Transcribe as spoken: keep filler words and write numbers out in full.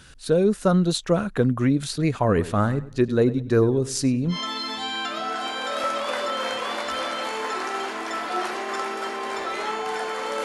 So thunderstruck and grievously horrified did Lady Dilworth seem,